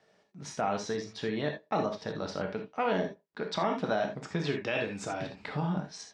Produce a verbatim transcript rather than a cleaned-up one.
the start of season two yet. I love Ted Lasso, but I haven't got time for that. It's because you're dead inside. Because